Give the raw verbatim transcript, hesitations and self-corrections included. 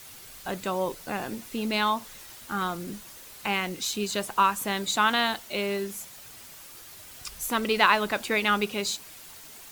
adult um, female. Um, and she's just awesome. Shauna is somebody that I look up to right now because